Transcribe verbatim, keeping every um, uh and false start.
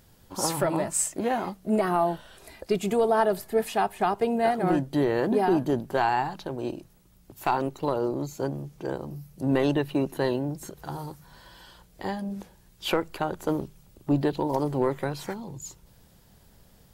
uh-huh. from this. Yeah. Now, did you do a lot of thrift shop shopping then? Or? We did. Yeah. We did that, and we found clothes and um, made a few things, uh, and shortcuts, and we did a lot of the work ourselves.